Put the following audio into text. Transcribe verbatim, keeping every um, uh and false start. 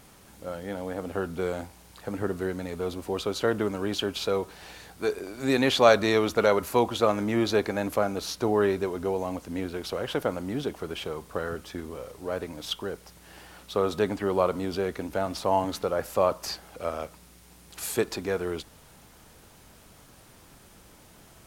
Uh, you know, we haven't heard uh, haven't heard of very many of those before. So I started doing the research. So the the initial idea was that I would focus on the music and then find the story that would go along with the music. So I actually found the music for the show prior to uh, writing the script. So I was digging through a lot of music and found songs that I thought uh, fit together as